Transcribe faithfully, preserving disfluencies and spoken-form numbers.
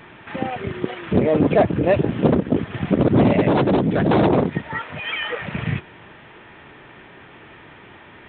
Again, tracking it. Yeah, tracking it.